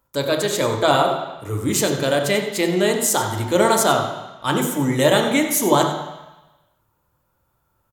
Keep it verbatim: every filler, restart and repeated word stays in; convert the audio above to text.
सप्तकाच्या शेवटाक रवी शंकराचें चेन्नयंत सादरीकरण आसा आनी फुडले रांगेंत सुवात